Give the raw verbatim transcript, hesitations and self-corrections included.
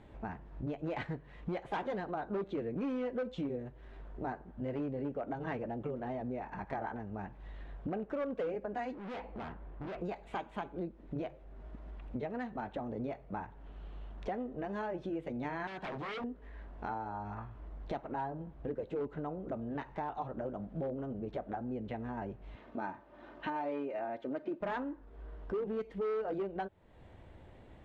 và nhẹ nhẹ nhẹ sát chứ nào mà đôi chỉ là nghi đôi chỉ mà nề đi nề đi còn đăng hay cả đăng luôn này à mẹ à cả đã năng mà mình kêu tế bàn tay nhẹ mà nhẹ nhẹ sạch sạch nhẹ chẳng đấy bà tròn để nhẹ bà chẳng nắng hơi chia sẻ nhà thầy vốn à chập đám rồi cả trôi nóng đầm nặng cao ở đâu đầm bông năng bị chập đám miền chẳng hai mà hai chúng nó ti pram cứ viết thưa ở dương đăng